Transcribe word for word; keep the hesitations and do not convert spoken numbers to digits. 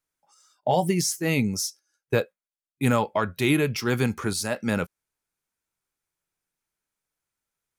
All these things that, you know, are data-driven presentment of